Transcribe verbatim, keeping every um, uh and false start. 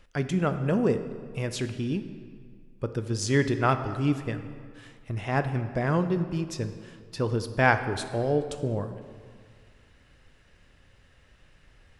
"I do not know it," answered he. But the vizier did not believe him, and had him bound and beaten till his back was all torn.